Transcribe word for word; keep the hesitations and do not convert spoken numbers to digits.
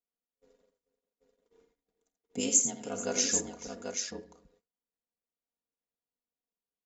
песня про горшок про горшок